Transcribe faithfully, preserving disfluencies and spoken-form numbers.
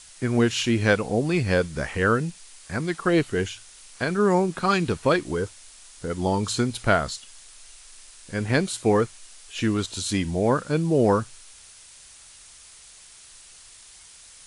in which she had only had the heron and the crayfish and her own kind to fight with, had long since passed, and henceforth she was to see more and more